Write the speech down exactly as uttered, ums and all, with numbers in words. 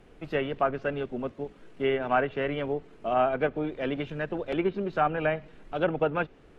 चाहिए पाकिस्तानी हुकूमत को कि हमारे शहरी हैं वो आ, अगर कोई एलिगेशन है तो वो एलिगेशन भी सामने लाएं। अगर मुकदमा